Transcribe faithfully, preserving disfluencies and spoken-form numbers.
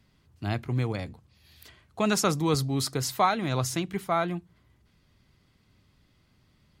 né, para o meu ego. Quando essas duas buscas falham, elas sempre falham,